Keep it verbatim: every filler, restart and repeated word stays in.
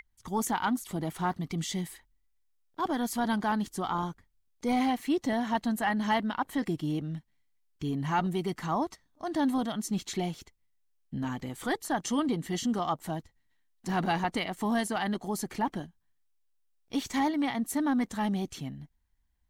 Große Angst vor der Fahrt mit dem Schiff. Aber das war dann gar nicht so arg. Der Herr Fiete hat uns einen halben Apfel gegeben. Den haben wir gekaut und dann wurde uns nicht schlecht. Na, der Fritz hat schon den Fischen geopfert. Dabei hatte er vorher so eine große Klappe. Ich teile mir ein Zimmer mit drei Mädchen.